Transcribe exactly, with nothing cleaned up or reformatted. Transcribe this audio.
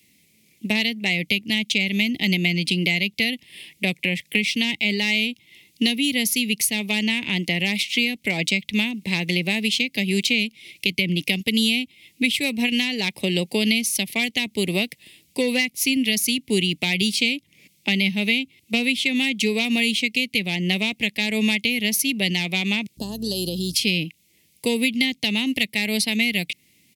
Bharat બાયોટેકના chairman અને managing director doctor Krishna એલ્લાએ નવી રસી વિકસાવવાના આંતરરાષ્ટ્રીય પ્રોજેક્ટમાં ભાગ લેવા વિશે કહ્યું છે કે તેમની કંપનીએ વિશ્વભરના લાખો લોકોને સફળતાપૂર્વક કોવેક્સિન રસી પૂરી પાડી છે અને હવે ભવિષ્યમાં જોવા મળી શકે તેવા નવા પ્રકારો માટે રસી બનાવવામાં ભાગ લઈ રહી છે. કોવિડના તમામ પ્રકારો સામે રક્ષ